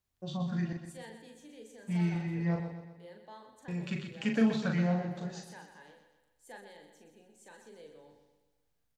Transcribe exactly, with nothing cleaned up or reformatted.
Son tres leyes. 现第七例性骚扰指控联邦参众议员 ¿Qué te gustaría entonces? 下台。下面请听详细内容。